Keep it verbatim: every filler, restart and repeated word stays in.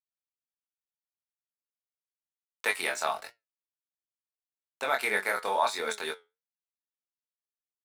Tekijän saate. Tämä kirja kertoo asioista,